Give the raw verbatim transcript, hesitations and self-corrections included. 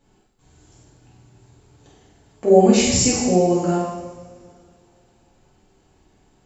помощь психолога